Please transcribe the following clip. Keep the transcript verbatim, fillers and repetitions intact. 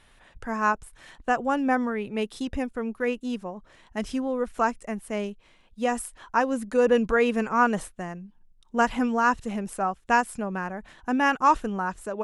Perhaps that one memory may keep him from great evil, and he will reflect and say, "Yes, I was good and brave and honest then." Let him laugh to himself, that's no matter. A man often laughs at what